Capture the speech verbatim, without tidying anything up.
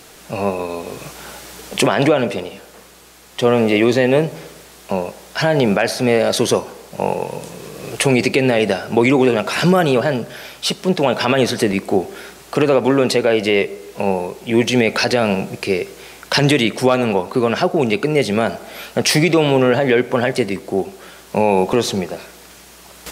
어, 좀 안 좋아하는 편이에요. 저는 이제 요새는 어, 하나님 말씀에 하소서 어, 종이 듣겠나이다 뭐 이러고 그냥 가만히 한 십 분 동안 가만히 있을 때도 있고, 그러다가 물론 제가 이제 어, 요즘에 가장 이렇게 간절히 구하는 거 그건 하고 이제 끝내지만 주기도문을 한 열 번 할 때도 있고 어, 그렇습니다.